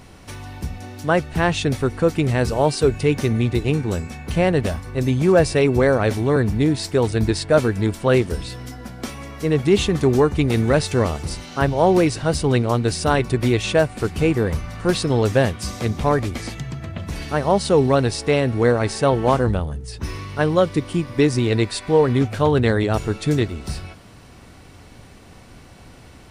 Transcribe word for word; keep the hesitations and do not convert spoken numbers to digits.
My passion for cooking has also taken me to England, Canada, and the U S A, where I've learned new skills and discovered new flavors. In addition to working in restaurants, I'm always hustling on the side to be a chef for catering, personal events, and parties. I also run a stand where I sell watermelons. I love to keep busy and explore new culinary opportunities.